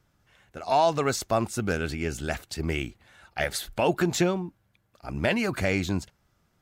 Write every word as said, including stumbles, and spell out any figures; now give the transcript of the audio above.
that all the responsibility is left to me. I have spoken to him on many occasions,